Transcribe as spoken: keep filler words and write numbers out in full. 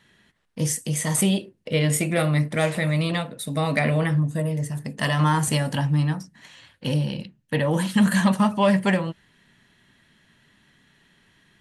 Es, es así el ciclo menstrual femenino. Supongo que a algunas mujeres les afectará más y a otras menos. Eh, pero bueno, capaz podés preguntar.